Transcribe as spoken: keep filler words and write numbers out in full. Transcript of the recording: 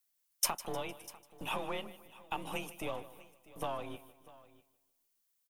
Tabloid, nhywyn, amhleidiol, ddoe.